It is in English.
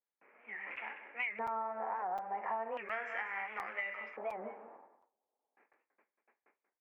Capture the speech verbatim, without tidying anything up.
No, uh, my current neighbors are not very close to them.